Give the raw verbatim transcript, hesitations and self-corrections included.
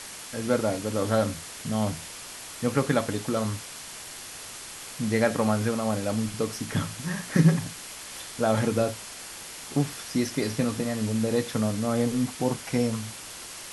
Es verdad, es verdad. O sea, no. Yo creo que la película llega al romance de una manera muy tóxica. La verdad. Uf, sí, es que, es que no tenía ningún derecho, no, no había un por qué.